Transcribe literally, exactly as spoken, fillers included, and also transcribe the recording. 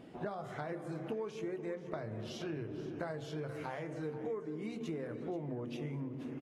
让孩子多学点本事，但是孩子不理解父母亲，